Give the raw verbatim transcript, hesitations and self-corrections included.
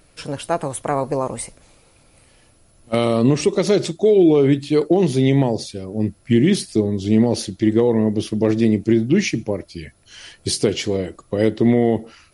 в Штатах у справах Беларуси? Ну, что касается Коула, ведь он занимался, он юрист, он занимался переговорами об освобождении предыдущей партии из ста человек, поэтому